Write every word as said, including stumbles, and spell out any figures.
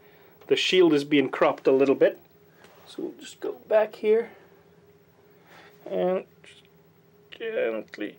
the shield is being cropped a little bit. So we'll just go back here and just gently